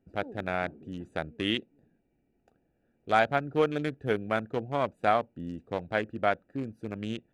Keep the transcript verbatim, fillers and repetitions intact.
พัฒนาที่สันติหลายพันคนระลึกถึงมันครบรอบยี่สิบปีของภัยพิบัติคลื่นสึนามิ